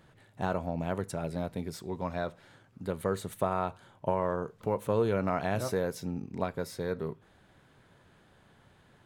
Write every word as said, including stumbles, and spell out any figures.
out-of-home advertising. I think it's we're going to have diversify our portfolio and our assets. Yep. And like I said,